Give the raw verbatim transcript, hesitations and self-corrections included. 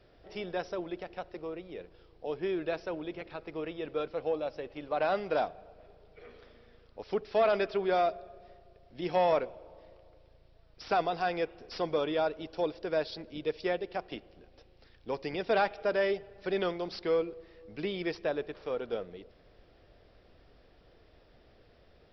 till dessa olika kategorier och hur dessa olika kategorier bör förhålla sig till varandra. Och fortfarande tror jag vi har sammanhanget som börjar i tolfte versen i det fjärde kapitlet. Låt ingen förakta dig för din ungdoms skull, bliv istället ett föredöme.